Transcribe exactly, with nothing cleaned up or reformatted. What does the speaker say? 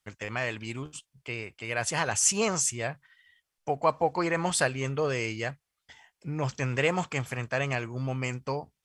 el tema del virus, que, que gracias a la ciencia, poco a poco iremos saliendo de ella. Nos tendremos que enfrentar en algún momento